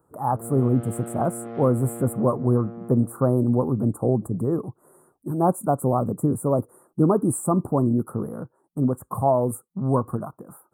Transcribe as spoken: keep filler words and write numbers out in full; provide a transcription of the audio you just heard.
actually lead to success, or is this just what we've been trained and what we've been told to do? And that's that's a lot of it too. So like there might be some point in your career in which calls were productive.